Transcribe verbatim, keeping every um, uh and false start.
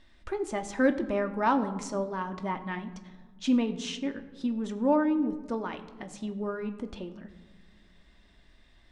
Princess heard the bear growling so loud that night, she made sure he was roaring with delight as he worried the tailor.